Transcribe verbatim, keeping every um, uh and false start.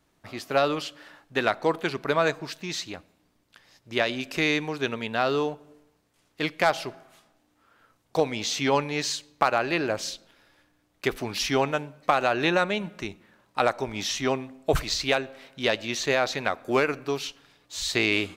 magistrados de la Corte Suprema de Justicia. De ahí que hemos denominado el caso comisiones paralelas que funcionan paralelamente a la comisión oficial y allí se hacen acuerdos, se